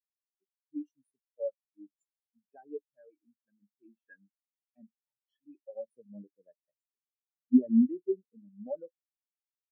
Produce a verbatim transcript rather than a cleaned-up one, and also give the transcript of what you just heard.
education support groups, dietary implementation, and actually also molecular testing. We are living in a molecular